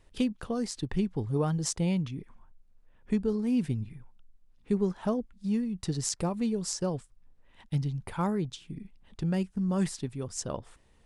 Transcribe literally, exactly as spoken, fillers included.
Keep close to people who understand you, who believe in you, who will help you to discover yourself and encourage you to make the most of yourself.